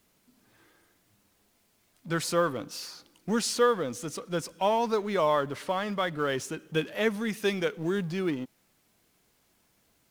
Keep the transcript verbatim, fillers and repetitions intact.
They're servants. We're servants. That's, that's all that we are, defined by grace, that, that everything that we're doing